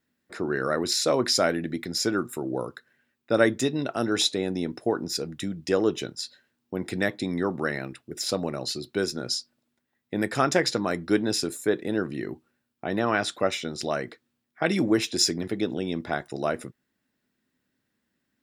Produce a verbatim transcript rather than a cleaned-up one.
career, I was so excited to be considered for work that I didn't understand the importance of due diligence when connecting your brand with someone else's business. In the context of my Goodness of Fit interview, I now ask questions like, how do you wish to significantly impact the life of